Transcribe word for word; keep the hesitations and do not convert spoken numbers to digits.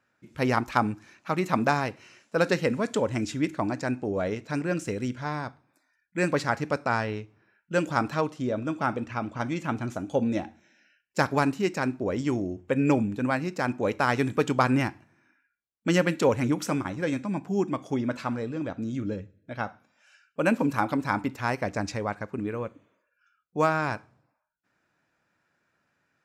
พยายามทำเท่าที่ทำได้แต่เราจะเห็นว่าโจทย์แห่งชีวิตของอาจารย์ป่วยทั้งเรื่องเสรีภาพเรื่องประชาธิปไตยเรื่องความเท่าเทียมเรื่องความเป็นธรรมความยุติธรรมทางสังคมเนี่ยจากวันที่อาจารย์ป่วยอยู่เป็นหนุ่มจนวันที่อาจารย์ป่วยตายจนถึงปัจจุบันเนี่ยมันยังเป็นโจทย์แห่งยุคสมัยที่เรายังต้องมาพูดมาคุยมาทำอะไรเรื่องแบบนี้อยู่เลยนะครับวันนั้นผมถามคำถามปิดท้ายกับอาจารย์ชัยวัฒน์ครับคุณวิโรจน์ว่า